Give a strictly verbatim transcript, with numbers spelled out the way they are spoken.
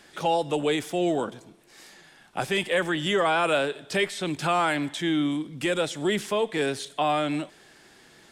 called The Way Forward. I think every year I ought to take some time to get us refocused on